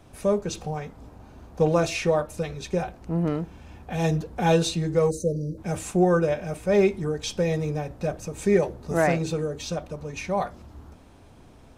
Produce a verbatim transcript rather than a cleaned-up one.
focus point, the less sharp things get. Mm-hmm. And as you go from F four to F eight, you're expanding that depth of field, the right. things that are acceptably sharp.